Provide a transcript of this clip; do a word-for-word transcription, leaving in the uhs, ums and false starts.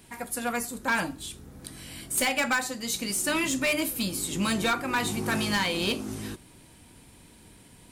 A pessoa já vai surtar antes. Segue abaixo a descrição e os benefícios. Mandioca mais vitamina E.